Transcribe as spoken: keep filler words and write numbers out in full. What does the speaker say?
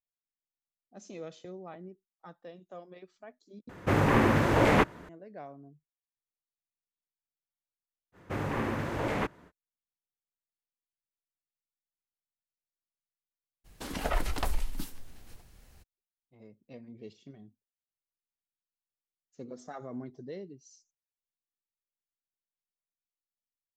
Assim, eu achei o Line até então meio fraquinho. É legal, né? É, é um investimento. Você gostava muito deles?